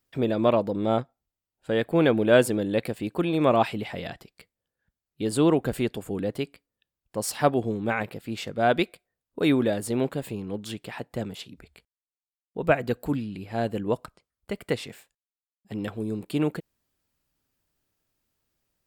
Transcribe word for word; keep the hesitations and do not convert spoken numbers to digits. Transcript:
تحمل مرضا ما فيكون ملازما لك في كل مراحل حياتك، يزورك في طفولتك، تصحبه معك في شبابك، ويلازمك في نضجك حتى مشيبك. وبعد كل هذا الوقت تكتشف أنه يمكنك